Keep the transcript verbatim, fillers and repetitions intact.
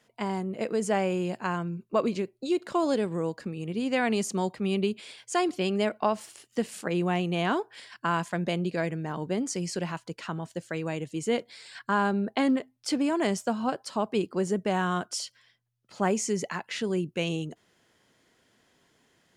and it was a um, what would you you'd call it a rural community. They're only a small community. Same thing. They're off the freeway now uh, from Bendigo to Melbourne, so you sort of have to come off the freeway to visit. Um, and to be honest, the hot topic was about places actually being